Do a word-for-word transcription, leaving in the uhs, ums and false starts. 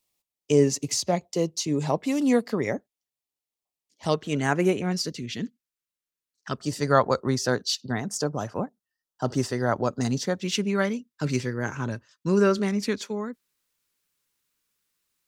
is expected to help you in your career, help you navigate your institution, help you figure out what research grants to apply for, help you figure out what manuscript you should be writing, help you figure out how to move those manuscripts forward.